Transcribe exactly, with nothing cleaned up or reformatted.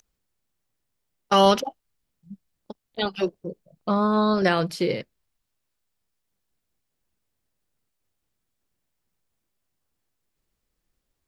哦，这样就可以了哦，了解。